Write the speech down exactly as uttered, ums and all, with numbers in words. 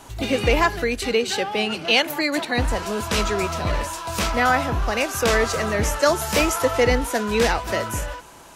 because they have free two-day shipping and free returns at most major retailers. Now I have plenty of storage and there's still space to fit in some new outfits.